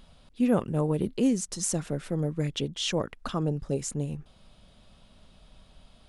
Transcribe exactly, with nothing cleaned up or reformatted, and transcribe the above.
You don't know what it is to suffer from a wretched, short, commonplace name.